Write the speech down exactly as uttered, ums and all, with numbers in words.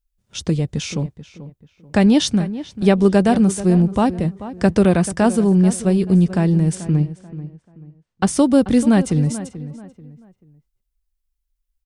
что я пишу. Конечно, я благодарна своему папе, который рассказывал мне свои уникальные сны. Особая признательность